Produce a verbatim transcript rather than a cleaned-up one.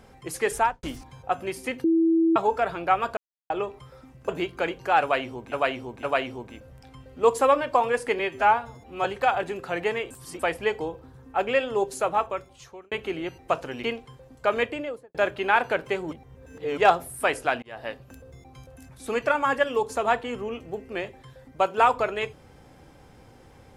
इसके साथ ही अपनी स्थिति होकर हंगामा करने वालों पर भी कड़ी कार्रवाई होगी कार्रवाई होगी कार्रवाई होगी लोकसभा में कांग्रेस के नेता मल्लिकार्जुन खड़गे ने इस फैसले को अगले लोकसभा पर छोड़ने के लिए पत्र लिखा, लेकिन कमेटी ने उसे दरकिनार करते हुए यह फैसला लिया है। सुमित्रा महाजन लोकसभा की रूल बुक में बदलाव करने